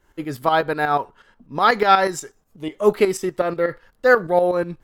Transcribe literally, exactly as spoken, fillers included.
is vibing out. My guys, the O K C Thunder, they're rolling.